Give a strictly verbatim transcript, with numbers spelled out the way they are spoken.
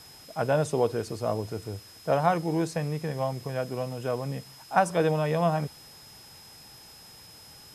عدم ثبات احساس عواطفه در هر گروه سنی که نگاه می‌کنید دوران نوجوانی از قدیم الایام هم